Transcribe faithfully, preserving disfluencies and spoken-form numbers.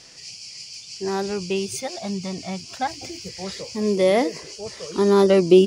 Another basil and then eggplant. And then another basil.